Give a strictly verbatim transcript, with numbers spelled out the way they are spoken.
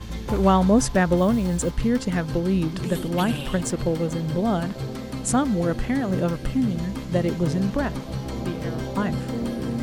But while most Babylonians appear to have believed that the life principle was in blood, some were apparently of opinion that it was in breath, the air of life.